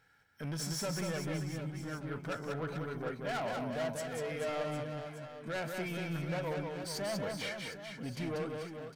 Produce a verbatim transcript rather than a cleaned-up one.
And this, and this is something, something that we, we're, we're, we're working with right now, and that's a um, graphene metal sandwich. You do a,